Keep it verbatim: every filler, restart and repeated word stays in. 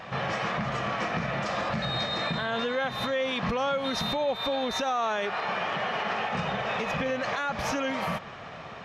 And the referee blows for full time. It's been an absolute